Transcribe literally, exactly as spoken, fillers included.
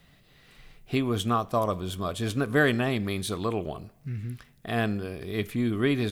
he was not thought of as much. His very name means a little one. Mm-hmm. And if you read his